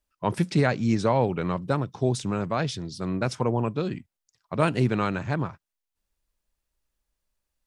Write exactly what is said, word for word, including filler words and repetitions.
I'm fifty-eight years old and I've done a course in renovations, and that's what I want to do. I don't even own a hammer.